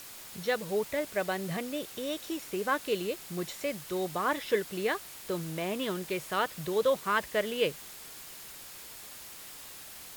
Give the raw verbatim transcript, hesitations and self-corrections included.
जब होटल प्रबंधन ने एक ही सेवा के लिए मुझसे दो बार शुल्क लिया तो मैंने उनके साथ दो दो हाथ कर लिए।